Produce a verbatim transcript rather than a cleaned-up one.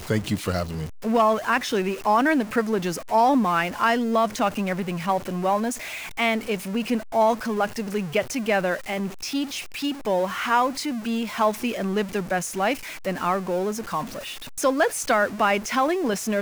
Thank you for having me. Well, actually, the honor and the privilege is all mine. I love talking everything health and wellness. And if we can all collectively get together and teach people how to be healthy and live their best life, then our goal is accomplished. So let's start by telling listeners